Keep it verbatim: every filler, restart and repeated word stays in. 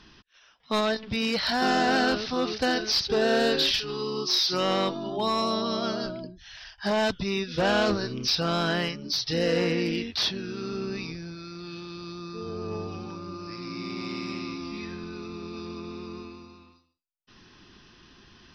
On behalf of that special someone, Happy Valentine's Day to you.